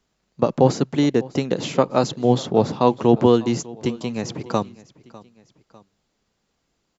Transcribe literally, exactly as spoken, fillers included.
But possibly the thing that struck us most was how global this thinking has become.